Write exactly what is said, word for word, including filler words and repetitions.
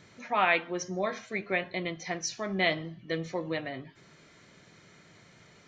Pride was more frequent and intense for men than for women.